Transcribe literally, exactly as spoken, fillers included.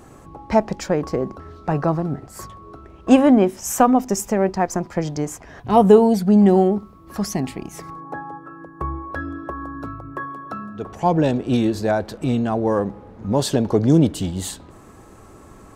perpetrated by governments, even if some of the stereotypes and prejudice are those we know for centuries. The problem is that in our Muslim communities,